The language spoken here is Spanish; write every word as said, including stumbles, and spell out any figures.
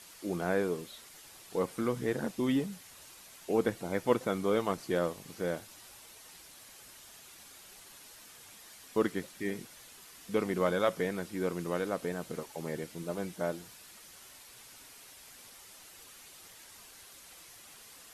Una de dos. O es flojera tuya o te estás esforzando demasiado. O sea, porque es que dormir vale la pena, sí, dormir vale la pena, pero comer es fundamental.